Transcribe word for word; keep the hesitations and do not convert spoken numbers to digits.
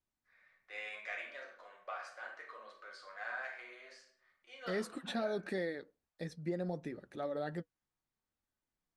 Te encariñas con bastante con los personajes y no He es muy larga. escuchado que es bien emotiva, que la verdad que